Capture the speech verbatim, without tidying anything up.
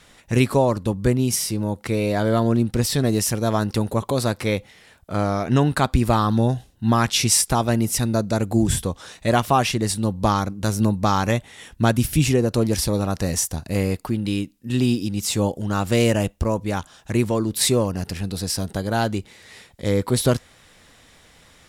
Ricordo benissimo che avevamo l'impressione di essere davanti a un qualcosa che uh, non capivamo, ma ci stava iniziando a dar gusto. Era facile snobbar, da snobbare, ma difficile da toglierselo dalla testa, e quindi lì iniziò una vera e propria rivoluzione a trecentosessanta gradi. E questo art-